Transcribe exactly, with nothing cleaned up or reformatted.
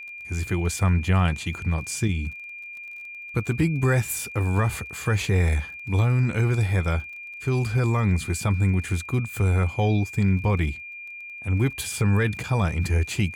as if it was some giant she could not see. But the big breaths of rough, fresh air, blown over the heather, filled her lungs with something which was good for her whole thin body, and whipped some red colour into her cheeks